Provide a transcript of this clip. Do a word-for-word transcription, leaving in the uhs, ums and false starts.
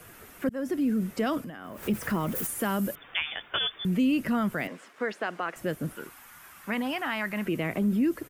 For those of you who don't know, it's called Sub, the conference for sub box businesses. Renee and I are going to be there, and you could